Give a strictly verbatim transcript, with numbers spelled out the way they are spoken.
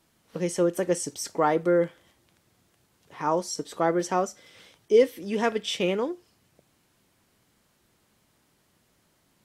Okay, so it's like a subscriber house, subscriber's house. If you have a channel,